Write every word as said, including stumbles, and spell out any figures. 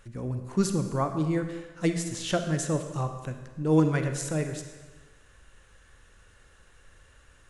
You know, when Kuzma brought me here, I used to shut myself up that no one might have sight or